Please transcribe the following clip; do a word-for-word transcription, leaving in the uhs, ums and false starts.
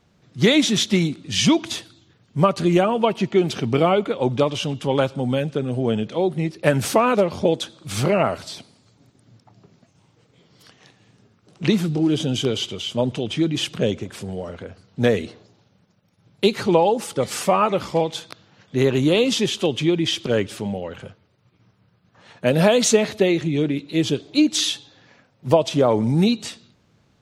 Jezus die zoekt materiaal wat je kunt gebruiken. Ook dat is zo'n toiletmoment en dan hoor je het ook niet. En Vader God vraagt. Lieve broeders en zusters, want tot jullie spreek ik vanmorgen. Nee, ik geloof dat Vader God, de Heer Jezus, tot jullie spreekt vanmorgen. En hij zegt tegen jullie, is er iets wat jou niet